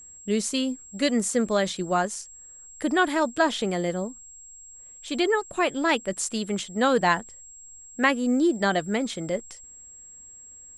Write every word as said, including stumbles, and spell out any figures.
Lucy, good and simple as she was, could not help blushing a little. She did not quite like that Stephen should know that. Maggie need not have mentioned it.